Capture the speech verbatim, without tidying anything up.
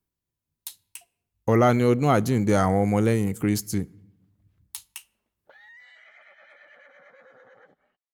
Ọ̀la ni ọdún àjíǹde àwọn ọmọlẹ́yìn Kristi.